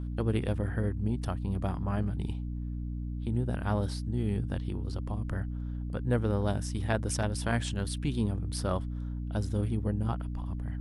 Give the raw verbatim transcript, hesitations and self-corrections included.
Nobody ever heard me talking about my money. He knew that Alice knew that he was a pauper, but nevertheless he had the satisfaction of speaking of himself as though he were not a pauper.